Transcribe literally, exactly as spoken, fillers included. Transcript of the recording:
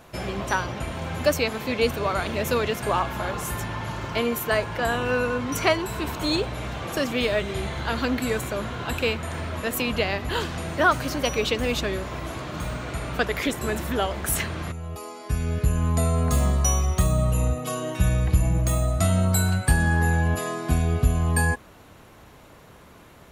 Bintang, because we have a few days to walk around here, so we'll just go out first. And it's like um, ten fifty, so it's really early. I'm hungry also. Okay, we'll see you there. There's a lot of Christmas decorations, let me show you for the Christmas vlogs.